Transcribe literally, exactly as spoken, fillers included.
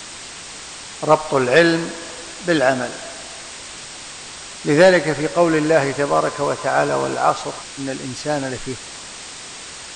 ربط العلم بالعمل. لذلك في قول الله تبارك وتعالى والعصر إن الإنسان لفي